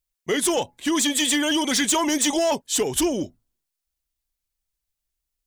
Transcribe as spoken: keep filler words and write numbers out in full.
没错 ，Q 型机器人用的是胶棉激光，小错误。